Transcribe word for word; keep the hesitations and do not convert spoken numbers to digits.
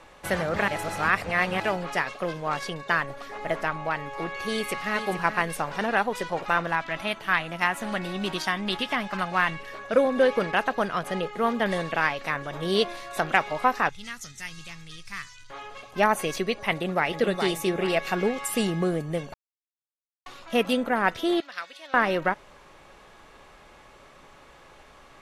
เสนอรายสารงานตรงจากกรุงวอชิงตันประจำวันพุธที่สิบห้ากุมภาพันธ์สองพันห้าร้อยหกสิบหกตามเวลาประเทศไทยนะคะซึ่งวันนี้มีดิฉันนิติการกำลังวันร่วมโดยคุณรัตพลอ่อนสนิทร่วมดำเนินรายการวันนี้สำหรับหัวข้อข่าวที่น่าสนใจมีดังนี้ค่ะยอดเสียชีวิตแผ่นดินไหวตุรกีซีเรียทะลุ สี่หมื่นหนึ่งพัน เหตุยิงกราดที่มหาวิทยาลัยรัฐ